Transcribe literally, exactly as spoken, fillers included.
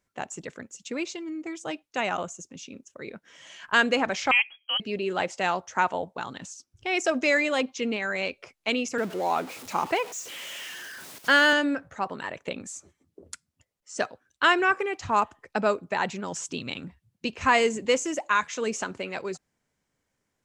that's a different situation. And there's like dialysis machines for you. Um, they have a shop, beauty, lifestyle, travel, wellness. Okay. So very like generic, any sort of blog topics, um, problematic things. So I'm not going to talk about vaginal steaming because this is actually something that was